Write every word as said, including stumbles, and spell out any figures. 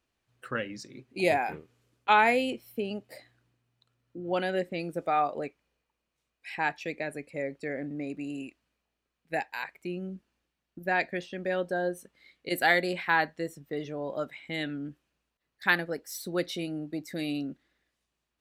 crazy. Yeah. Mm-hmm. I think one of the things about like Patrick as a character and maybe the acting that Christian Bale does is I already had this visual of him kind of like switching between